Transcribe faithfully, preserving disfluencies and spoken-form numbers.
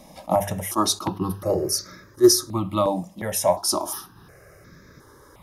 after the first couple of pulls. This will blow your socks off.